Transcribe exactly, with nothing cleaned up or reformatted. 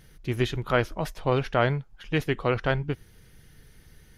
die sich im Kreis Ostholstein, Schleswig-Holstein befinden.